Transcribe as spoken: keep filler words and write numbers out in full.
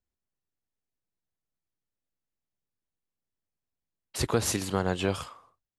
C'est quoi Sales Manager?